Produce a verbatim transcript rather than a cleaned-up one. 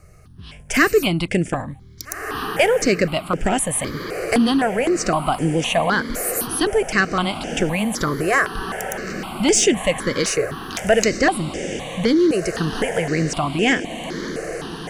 Tap again to confirm. It'll take a bit for processing, and then a reinstall button will show up. Simply tap on it to reinstall the app. This should fix the issue, but if it doesn't, then you need to completely reinstall the app.